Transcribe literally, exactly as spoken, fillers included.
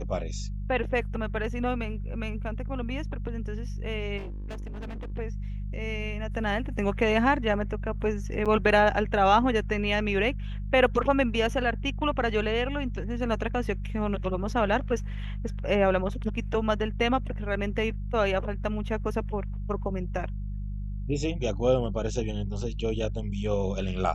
¿Te parece? Perfecto, me parece, y no, me, en- me encanta que me lo envíes, pero pues entonces, eh, lastimosamente, pues, eh, Natanael, te tengo que dejar, ya me toca, pues, eh, volver a- al trabajo, ya tenía mi break, pero porfa me envías el artículo para yo leerlo, entonces en la otra ocasión que nos volvamos a hablar, pues, es- eh, hablamos un poquito más del tema, porque realmente ahí todavía falta mucha cosa por, por comentar. Sí, sí, de acuerdo, me parece bien. Entonces yo ya te envío el enlace.